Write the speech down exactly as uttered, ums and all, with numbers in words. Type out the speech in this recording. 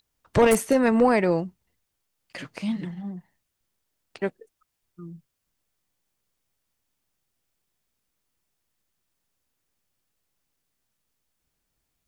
Por este me muero. Creo que no. Creo que no.